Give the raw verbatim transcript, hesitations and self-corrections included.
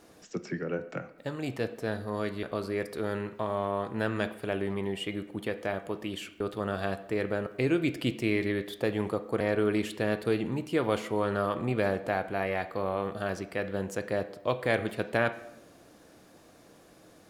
ezt a cigarettát. Említette, hogy azért ön a nem megfelelő minőségű kutyatápot is ott van a háttérben. Egy rövid kitérőt tegyünk akkor erről is, tehát hogy mit javasolna, mivel táplálják a házi kedvenceket, akár hogyha táp